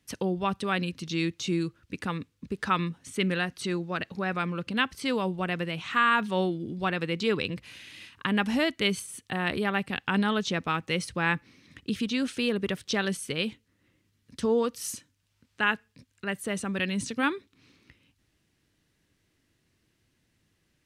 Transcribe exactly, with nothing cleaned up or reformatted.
or what do I need to do to become become similar to what whoever I'm looking up to, or whatever they have, or whatever they're doing. And I've heard this, uh, yeah, like an analogy about this, where if you do feel a bit of jealousy towards that, let's say somebody on Instagram,